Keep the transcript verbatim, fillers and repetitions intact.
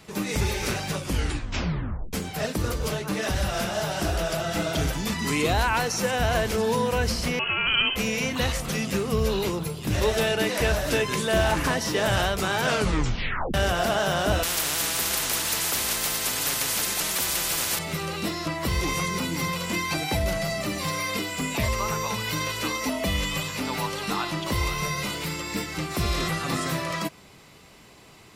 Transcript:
ويا عسى نور الشيلة تدوم وغير كفك لا حشامة.